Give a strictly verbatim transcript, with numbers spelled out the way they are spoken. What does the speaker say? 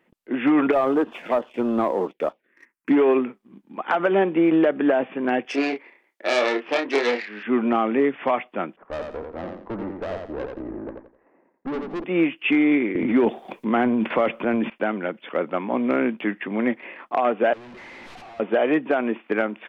jurnalist faslına orta. Biyol, evvelen deyirlə biləsinə ki, e, sən görək jurnali farsdan çıxardırsan, kulisasiya deyirlər. Bu deyir ki, yox, mən farsdan istəmirəm çıxardam. Ondan ötürü ki, bunu Azəri, Azərican istəyirəm çıxardam.